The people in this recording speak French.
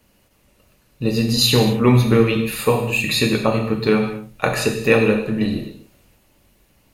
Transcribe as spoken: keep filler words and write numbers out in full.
Les éditions Bloomsbury, fortes du succès de Harry Potter, acceptèrent de la publier.